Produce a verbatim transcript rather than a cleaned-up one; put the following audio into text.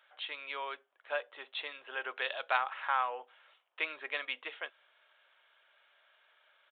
touching your collective chins a little bit about how things are going to be different.